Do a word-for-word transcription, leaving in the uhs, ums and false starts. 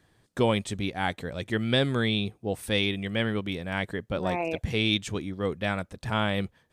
going to be accurate. Like your memory will fade and your memory will be inaccurate, but like right. the page, what you wrote down at the time